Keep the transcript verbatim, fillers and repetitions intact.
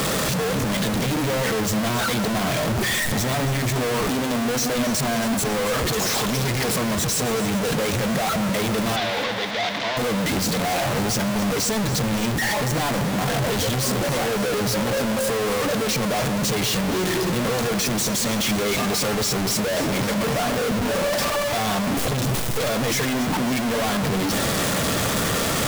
And being there is not a denial. It's not unusual, even in this day and time, for you to hear from a facility that they have gotten a denial, or they've gotten all of these denials, and when they send it to me, it's not a denial. It's just a player that is looking for additional documentation in order to substantiate the services that we have provided. Um, please uh, make sure you, you can go on, please.